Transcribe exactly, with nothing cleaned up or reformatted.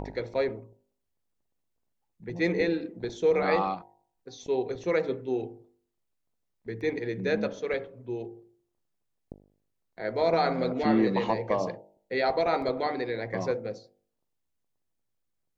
اوبتيكال فايبر بتنقل بسرعه آه. الصوت سرعه الضوء، بتنقل الداتا بسرعه الضوء. عباره عن مجموعه من الانعكاسات، هي عباره عن مجموعه من الانعكاسات آه. بس.